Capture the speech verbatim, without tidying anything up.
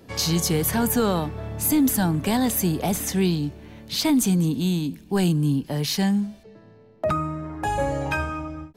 直觉操作 Samsung Galaxy S 三， 善解你意，为你而生。